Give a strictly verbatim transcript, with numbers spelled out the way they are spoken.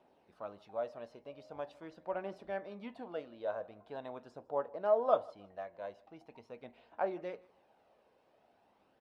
Before I let you go, I just want to say thank you so much for your support on Instagram and YouTube lately. Y'all have been killing it with the support, and I love seeing that, guys. Please take a second out of your day